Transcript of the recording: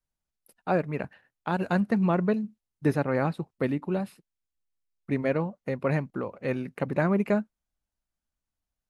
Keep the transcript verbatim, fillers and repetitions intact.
A ver, mira, ar- antes Marvel desarrollaba sus películas primero, eh, por ejemplo, el Capitán América.